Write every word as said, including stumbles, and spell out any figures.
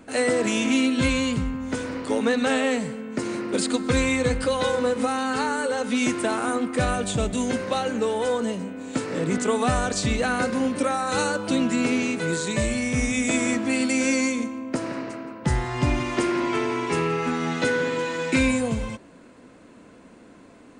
Eri lì come me per scoprire come va la vita, un calcio ad un pallone e ritrovarci ad un tratto indivisibili. Io